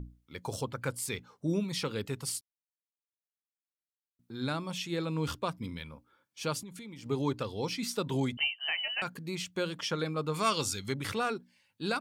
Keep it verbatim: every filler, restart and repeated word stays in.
לקוחות הקצה, הוא משרת את הסניף. למה שיהיה לנו אכפת ממנו? שהסניפים ישברו את הראש, יסתדרו איתי. להקדיש פרק שלם לדבר הזה, ובכלל, למה